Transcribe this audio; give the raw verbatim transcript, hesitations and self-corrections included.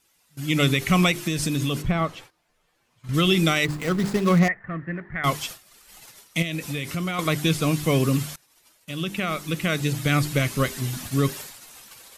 You know, they come like this in this little pouch. Really nice. Every single hat comes in a pouch, and they come out like this. Unfold them, and look how look how it just bounced back right real